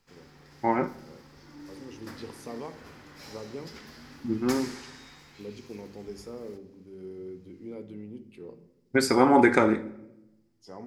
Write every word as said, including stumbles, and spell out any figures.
Ouais. Franchement, je vais te dire ça va, ça va bien. Mhm. Il m'a dit qu'on entendait ça au bout de, de une à deux minutes, tu vois. Mais c'est vraiment décalé. C'est vraiment